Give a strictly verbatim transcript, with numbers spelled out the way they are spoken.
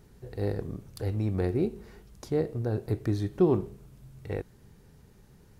ε, ενήμεροι και να επιζητούν